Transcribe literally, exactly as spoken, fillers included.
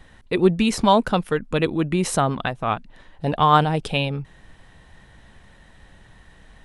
It would be small comfort, but it would be some, I thought, and on I came.